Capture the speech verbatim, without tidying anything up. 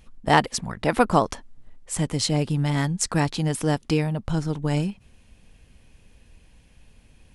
"That is more difficult," said the Shaggy Man, scratching his left ear in a puzzled way.